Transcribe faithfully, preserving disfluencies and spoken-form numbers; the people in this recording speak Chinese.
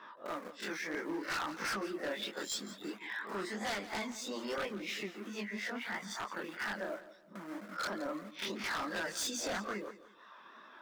呃，就是乳糖不受益的这个群体，我就在担心，因为你是毕竟是生产巧克力，它的嗯可能品尝的期限会有